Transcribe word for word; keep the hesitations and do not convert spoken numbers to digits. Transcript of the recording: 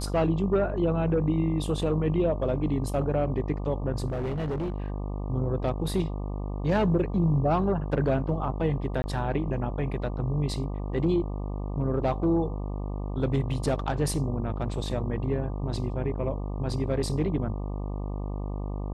sekali juga yang ada di sosial media, apalagi di Instagram, di TikTok dan sebagainya. Jadi menurut aku sih ya berimbang lah, tergantung apa yang kita cari dan apa yang kita temui sih. Jadi menurut aku lebih bijak aja sih menggunakan sosial media. Mas Givari, kalau Mas Givari sendiri gimana?